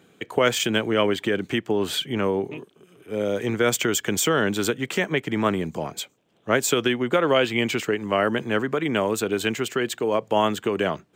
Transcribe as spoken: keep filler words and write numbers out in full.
A question that we always get in people's, you know, uh, investors' concerns is that you can't make any money in bonds, right? So the, we've got a rising interest rate environment, and everybody knows that as interest rates go up, bonds go down.